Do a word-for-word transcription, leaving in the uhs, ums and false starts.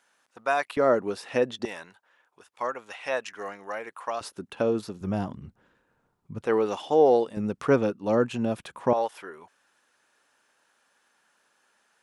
The backyard was hedged in, with part of the hedge growing right across the toes of the mountain, but there was a hole in the privet large enough to crawl through.